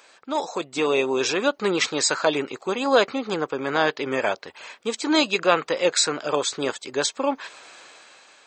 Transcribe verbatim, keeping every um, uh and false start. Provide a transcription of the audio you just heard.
Но, хоть дело его и живет, нынешние Сахалин и Курилы отнюдь не напоминают Эмираты. Нефтяные гиганты Эксон, Роснефть и Газпром